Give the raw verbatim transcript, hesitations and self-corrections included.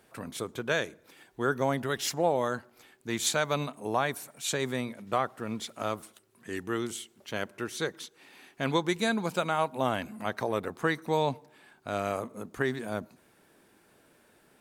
doctrine. So today, we're going to explore the seven life-saving doctrines of Hebrews chapter six. And we'll begin with an outline. I call it a prequel, uh, a pre, uh,